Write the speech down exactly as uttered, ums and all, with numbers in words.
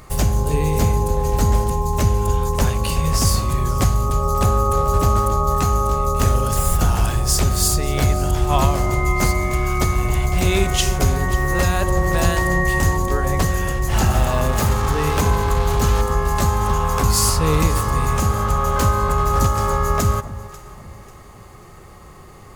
Save me.